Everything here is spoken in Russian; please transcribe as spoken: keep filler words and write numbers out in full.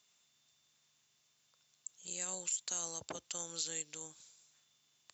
я устала потом зайду